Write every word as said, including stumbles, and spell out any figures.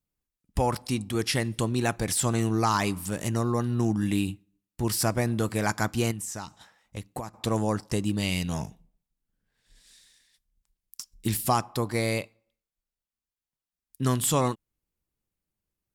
porti duecentomila persone in un live e non lo annulli, pur sapendo che la capienza è quattro volte di meno. Il fatto che non solo